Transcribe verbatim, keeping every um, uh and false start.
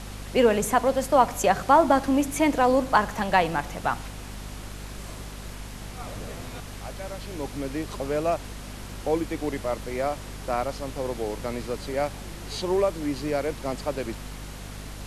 პირველი საპროტესტო აქცია ხვალ ბათუმის ცენტრალურ პარკთან გაიმართება. აჭარაში მოქმედი ყველა პოლიტიკური პარტია და არასამთავრობო ორგანიზაცია სრულად ვიზიარებთ განცხადების